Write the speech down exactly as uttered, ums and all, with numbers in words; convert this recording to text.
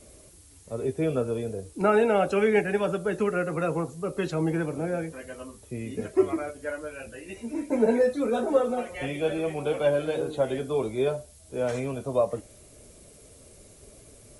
ਇੱਥੇ ਹੁੰਦਾ ਚੌਵੀ ਘੰਟੇ ਨਾ ਨਹੀਂ ਨਾ ਚੌਵੀ ਘੰਟੇ ਨਹੀਂ ਬਸ ਇੱਥੋਂ ਟਰੈਕਟਰ ਫੜਿਆ ਹੁਣ ਆਪੇ ਸ਼ਾਮੀ ਕਿਤੇ ਵੜਨਾ ਜਾ ਕੇ ਠੀਕ ਹੈ ਨਹੀਂ ਝੂਠ ਕਾ ਮਾਰਨਾ ਠੀਕ ਹੈ ਜੀ। ਮੁੰਡੇ ਪੈਸੇ ਛੱਡ ਕੇ ਦੌੜ ਗਏ ਆ ਤੇ ਅਸੀਂ ਹੁਣ ਇੱਥੋਂ ਵਾਪਸ